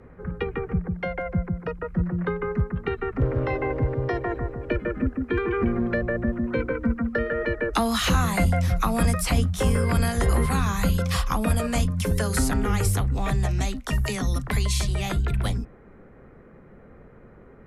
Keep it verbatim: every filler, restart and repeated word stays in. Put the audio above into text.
Oh hi, I wanna take you on a little ride. I wanna make you feel so nice. I wanna make you feel appreciated when